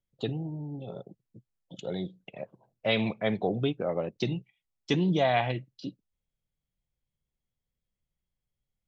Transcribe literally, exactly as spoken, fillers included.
Chính ờ, gọi là, em em cũng không biết là gọi là chính chính gia hay chi-